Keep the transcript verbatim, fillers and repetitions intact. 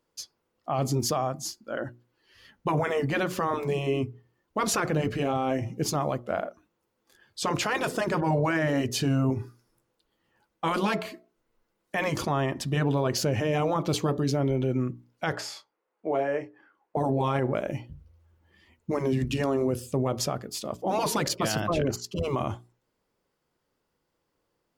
odds and sods there. But when you get it from the WebSocket A P I, it's not like that. So I'm trying to think of a way to, I would like any client to be able to like say, hey, I want this represented in X way or Y way when you're dealing with the WebSocket stuff. Almost like specifying gotcha. a schema.